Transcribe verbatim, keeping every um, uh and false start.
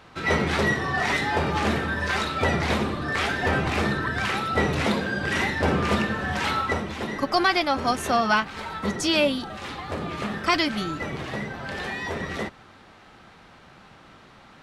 ここまでの放送は日英カルビー